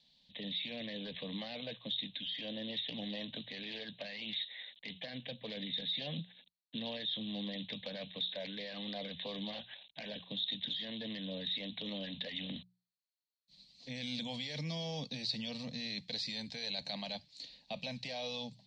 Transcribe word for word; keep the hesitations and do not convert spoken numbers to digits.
intención es reformar la Constitución en este momento que vive el país de tanta polarización, no es un momento para apostarle a una reforma a la Constitución de mil novecientos noventa y uno. El gobierno, eh, señor eh, presidente de la Cámara, ha planteado